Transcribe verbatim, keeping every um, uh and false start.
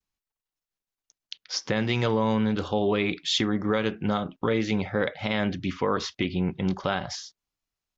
Standing alone in the hallway, she regretted not raising her hand before speaking in class.